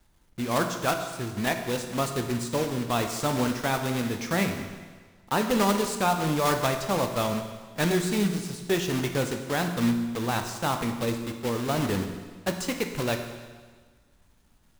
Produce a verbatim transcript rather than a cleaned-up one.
The Archduchess's necklace must have been stolen by someone traveling in the train. I've been on to Scotland Yard by telephone, and there seems a suspicion because at Grantham, the last stopping place before London, a ticket collector...